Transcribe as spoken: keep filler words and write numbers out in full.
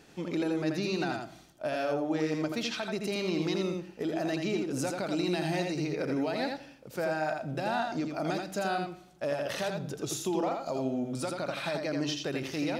إلى المدينة، ومفيش حد تاني من الأناجيل ذكر لنا هذه الرواية، فده يبقى متى خد الصورة أو ذكر حاجة مش تاريخية